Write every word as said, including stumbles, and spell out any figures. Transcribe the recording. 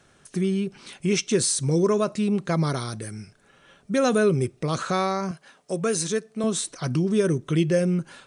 ještě s Mourovatým kamarádem. Byla velmi plachá, obezřetnost a důvěru k lidem